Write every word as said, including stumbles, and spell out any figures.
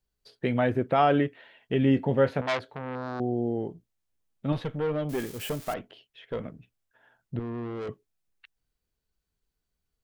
tem mais detalhe. Ele conversa mais com o... Eu não sei o primeiro nome dele, o Sean Pike, acho que é o nome. Do...